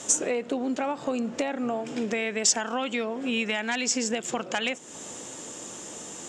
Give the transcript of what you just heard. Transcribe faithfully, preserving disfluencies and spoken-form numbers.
Eh, tuvo un trabajo interno de desarrollo y de análisis de fortaleza